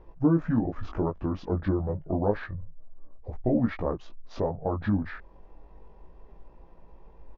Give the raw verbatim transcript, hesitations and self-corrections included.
Very few of his characters are German or Russian. Of Polish types, some are Jewish.